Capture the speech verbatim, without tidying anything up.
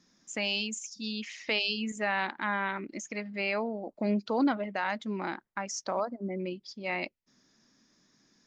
que fez a, a escreveu, contou, na verdade, uma a história, né, meio que a,